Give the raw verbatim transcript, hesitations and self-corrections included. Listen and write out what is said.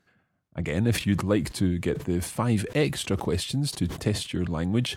Again, if you'd like to get the five extra questions to test your language,